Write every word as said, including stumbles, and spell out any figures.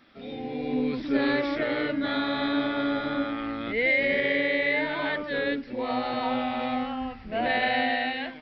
Où ce chemin et hâte-toi.